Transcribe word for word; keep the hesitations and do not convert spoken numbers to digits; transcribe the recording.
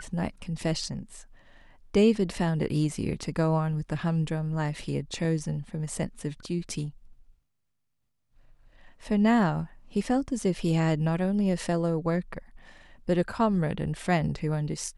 Sixth Night Confessions. David found it easier to go on with the humdrum life he had chosen from a sense of duty. For now, he felt as if he had not only a fellow worker, but a comrade and friend who understood.